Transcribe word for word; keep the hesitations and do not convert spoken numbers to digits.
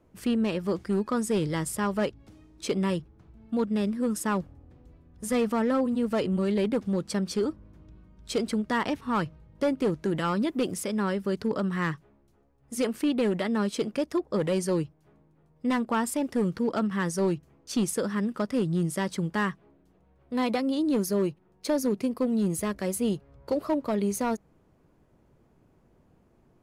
Phim mẹ vợ cứu con rể là sao vậy? Chuyện này, một nén hương sau. Dày vò lâu như vậy mới lấy được một trăm chữ. Chuyện chúng ta ép hỏi, tên tiểu tử đó nhất định sẽ nói với Thu Âm Hà. Diệm Phi đều đã nói chuyện kết thúc ở đây rồi. Nàng quá xem thường Thu Âm Hà rồi, chỉ sợ hắn có thể nhìn ra chúng ta. Ngài đã nghĩ nhiều rồi, cho dù thiên cung nhìn ra cái gì, cũng không có lý do